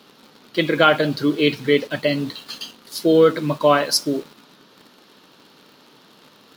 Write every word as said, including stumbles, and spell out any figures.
Kindergarten through eighth grade attend Fort McCoy School.